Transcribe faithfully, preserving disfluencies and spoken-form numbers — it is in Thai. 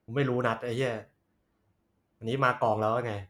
กูไม่รู้นัดไอ้เหี้ยวันนี้มากองแล้วไง